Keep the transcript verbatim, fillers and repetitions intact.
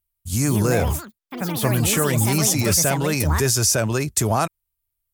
You live. From ensuring easy assembly and disassembly to on